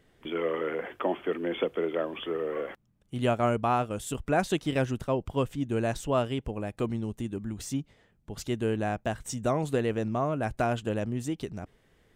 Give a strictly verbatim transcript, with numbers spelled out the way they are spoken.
Il a euh, confirmé sa présence là. Il y aura un bar sur place, ce qui rajoutera au profit de la soirée pour la communauté de Bluesea. Pour ce qui est de la partie danse de l'événement, la tâche de la musique n'a